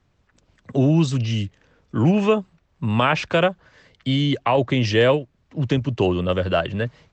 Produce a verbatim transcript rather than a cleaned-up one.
o uso de luva, máscara e álcool em gel o tempo todo, na verdade, né?